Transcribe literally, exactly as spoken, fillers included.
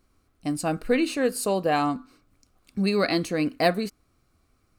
And so I'm pretty sure it's sold out. We were entering every